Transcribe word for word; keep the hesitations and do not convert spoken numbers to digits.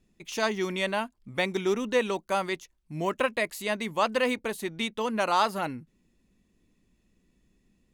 Rickshaw ਯੂਨੀਅਨਾਂ Bengaluru ਦੇ ਲੋਕਾਂ ਵਿੱਚ ਮੋਟਰ ਟੈਕਸੀਆਂ ਦੀ ਵਧ ਰਹੀ ਪ੍ਰਸਿੱਧੀ ਤੋਂ ਨਾਰਾਜ਼ ਹਨ।